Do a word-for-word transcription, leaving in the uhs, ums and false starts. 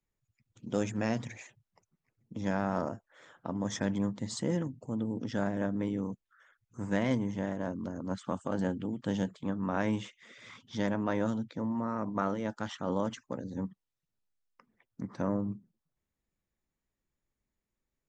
dois metros, já amochado em um terceiro, quando já era meio velho, já era na, na sua fase adulta, já tinha mais, já era maior do que uma baleia cachalote, por exemplo. Então,